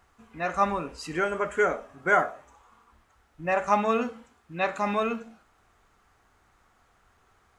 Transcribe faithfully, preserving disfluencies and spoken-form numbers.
Nerkamul. Serial number twelve. Bird. Nerkamul. Nerkamul.